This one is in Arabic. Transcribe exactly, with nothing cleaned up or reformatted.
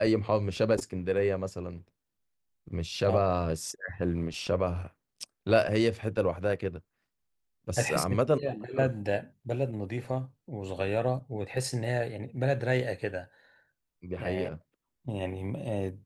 اي محافظه، مش شبه اسكندريه مثلا، مش اه. شبه الساحل، مش شبه، لا هي في حته لوحدها كده. بس هتحس ان عامه هي بلد بلد نظيفة وصغيرة، وتحس ان هي يعني بلد رايقة كده. دي يعني حقيقه. يعني